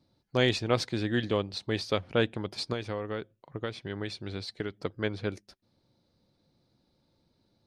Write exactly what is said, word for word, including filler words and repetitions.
Naisi on raske isegi üldjoontes mõista, rääkimatest naise orga- orgasmi mõistmisest, kirjutab Men's Health.